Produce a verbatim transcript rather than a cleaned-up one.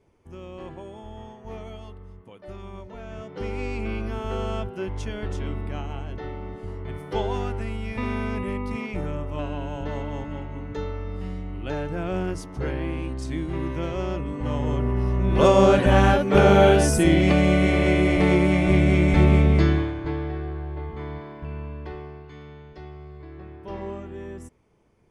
The whole world for the well-being of the Church of God and for the unity of all. Let us pray to the Lord. Lord, have mercy.